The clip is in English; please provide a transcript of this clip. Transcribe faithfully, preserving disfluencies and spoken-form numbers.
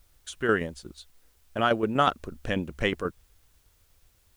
experiences, and I would not put pen to paper